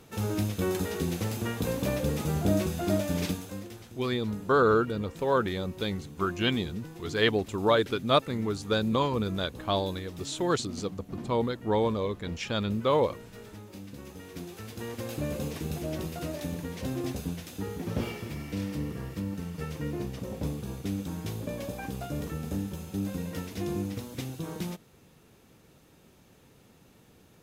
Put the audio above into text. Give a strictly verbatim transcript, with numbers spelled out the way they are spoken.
William Byrd, an authority on things Virginian, was able to write that nothing was then known in that colony of the sources of the Potomac, Roanoke, and Shenandoah.